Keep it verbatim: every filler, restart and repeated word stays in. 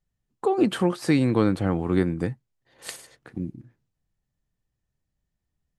뚜껑이 초록색인 거는 잘 모르겠는데. 근